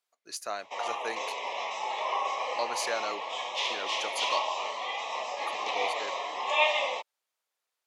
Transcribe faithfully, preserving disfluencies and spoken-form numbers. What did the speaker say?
this time, because I think obviously I know you know Jota got a couple of goals good.